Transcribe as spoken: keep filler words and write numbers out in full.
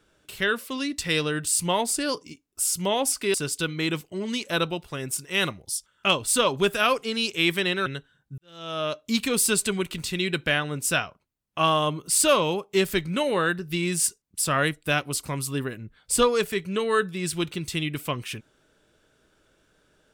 Carefully tailored small scale small scale system made of only edible plants and animals. Oh, so without any avian interaction, the ecosystem would continue to balance out. Um, so if ignored, these, sorry, that was clumsily written. So if ignored, these would continue to function.